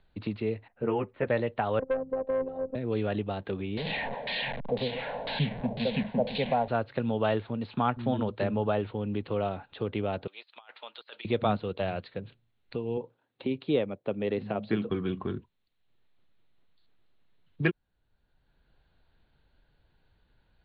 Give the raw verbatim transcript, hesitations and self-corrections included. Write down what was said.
चीजें रोड से पहले टावर है, वही वाली बात हो गई है। सब सबके पास आजकल मोबाइल फोन स्मार्टफोन होता है, बिल्कुल मोबाइल फोन भी थोड़ा छोटी बात होगी, स्मार्टफोन तो सभी के पास होता है आजकल। तो ठीक ही है मतलब मेरे हिसाब से तो। बिल्कुल बिल्कुल